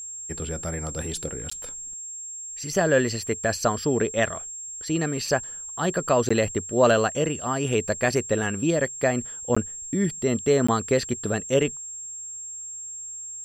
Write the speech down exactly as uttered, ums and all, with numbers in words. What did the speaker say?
mielenkiintoisia tarinoita historiasta. Sisällöllisesti tässä on suuri ero. Siinä missä aikakausilehtipuolella eri aiheita käsitellään vierekkäin, on yhteen teemaan keskittyvän eri